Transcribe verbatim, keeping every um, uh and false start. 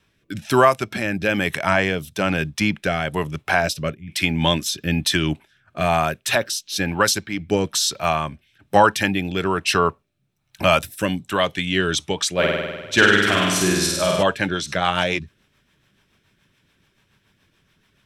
throughout the pandemic, I have done a deep dive over the past about eighteen months into uh, texts and recipe books, um, bartending literature uh, from throughout the years, books like Jerry Thomas's uh, Bartender's Guide.